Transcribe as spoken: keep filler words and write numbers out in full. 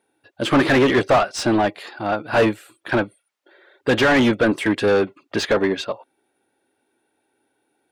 I just want to kind of get your thoughts and like uh, how you've kind of the journey you've been through to discover yourself.